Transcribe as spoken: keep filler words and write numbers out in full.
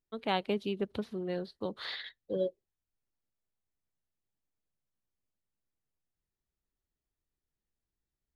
तो क्या क्या चीजें पसंद है उसको। तो